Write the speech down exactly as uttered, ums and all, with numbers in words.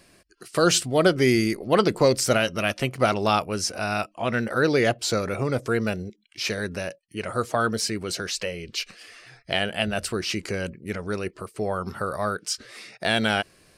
First, one of the one of the quotes that I that I think about a lot was uh, on an early episode, Ahuna Freeman shared that, you know, her pharmacy was her stage, and and that's where she could, you know, really perform her arts. And uh,